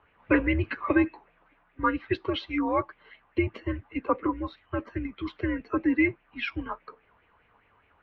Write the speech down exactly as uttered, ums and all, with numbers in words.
Baimenik gabeko manifestazioak deitzen eta promozionatzen dituztenentzat ere isunak.